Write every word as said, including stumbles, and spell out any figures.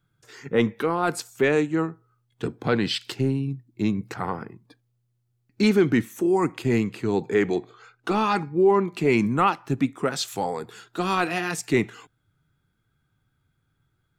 and God's failure to punish Cain in kind. Even before Cain killed Abel, God warned Cain not to be crestfallen. God asked Cain,